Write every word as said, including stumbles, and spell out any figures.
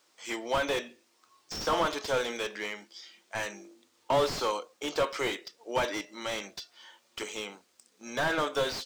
he wanted someone to tell him the dream and also interpret what it meant to him. None of those